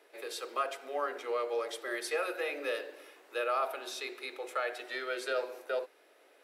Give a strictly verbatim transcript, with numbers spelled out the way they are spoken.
It's a much more enjoyable experience. The other thing that, that I often see people try to do is they'll, they'll